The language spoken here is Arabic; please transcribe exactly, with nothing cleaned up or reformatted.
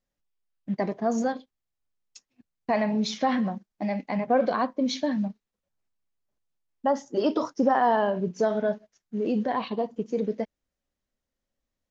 انت بتهزر. فانا مش فاهمه، انا انا برضو قعدت مش فاهمه. بس لقيت اختي بقى بتزغرط، لقيت بقى حاجات كتير بتحصل.